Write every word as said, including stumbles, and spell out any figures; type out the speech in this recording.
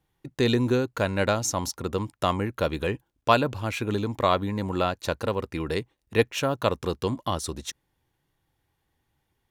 തെലുങ്ക്, കന്നഡ, സംസ്കൃതം, തമിഴ് കവികൾ പല ഭാഷകളിലും പ്രാവീണ്യമുള്ള ചക്രവർത്തിയുടെ രക്ഷാകർതൃത്വം ആസ്വദിച്ചു.